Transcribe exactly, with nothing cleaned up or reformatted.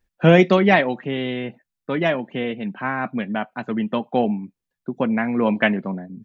เฮ้ยโต๊ะใหญ่โอเคโต๊ะใหญ่โอเคเห็นภาพเหมือนแบบอัศวินโต๊ะกลมทุกคนนั่งรวมกันอยู่ตรงนั้น